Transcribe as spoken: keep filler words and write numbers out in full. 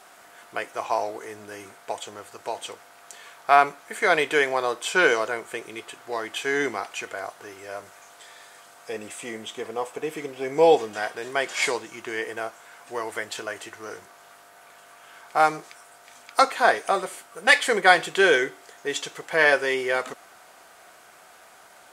make the hole in the bottom of the bottle. Um, if you're only doing one or two, I don't think you need to worry too much about the um, any fumes given off, but if you're going to do more than that, then make sure that you do it in a well ventilated room. Um, okay, uh, the, the next thing we're going to do is to prepare the uh,